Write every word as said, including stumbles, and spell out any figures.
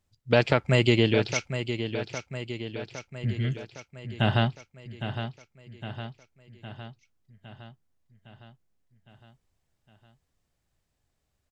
Belki aklına Ege Belki geliyordur. aklına Ege geliyordur. Belki aklına Ege geliyordur. Belki aklına Hı Ege hı. geliyordur. Belki aklına Ege geliyordur. Aha. Belki aklına Ege geliyordur. Aha. Belki aklına Ege geliyordur. Aha. Belki aklına Ege geliyordur. Aha. Aha. Aha. Aha. Aha.